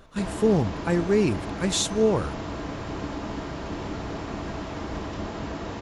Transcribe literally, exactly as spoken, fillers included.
I foamed, I raved, I swore.